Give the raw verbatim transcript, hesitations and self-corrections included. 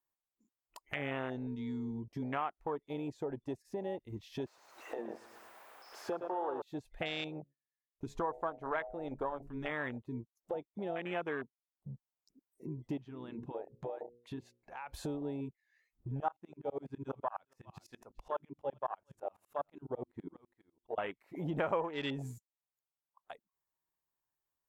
and you do not put any sort of discs in it. It's just as simple as just paying the storefront directly and going from there, and, and like, you know, any other digital input, but just absolutely nothing goes into the box. It's just, it's a plug and play box. It's a fucking Roku. Like, you know, it is, I,